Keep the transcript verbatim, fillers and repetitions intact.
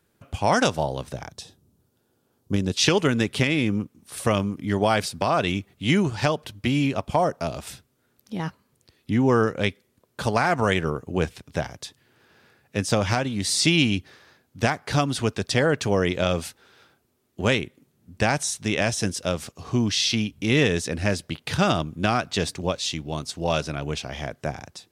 part of all of that. I mean, the children that came from your wife's body, you helped be a part of. Yeah. You were a collaborator with that. And so how do you see that comes with the territory of, wait, that's the essence of who she is and has become, not just what she once was, and I wish I had that.